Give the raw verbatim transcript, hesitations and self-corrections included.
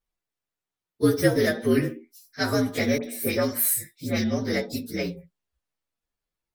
Auteur de la pole, Aaron Canet s'élance finalement de la pit lane.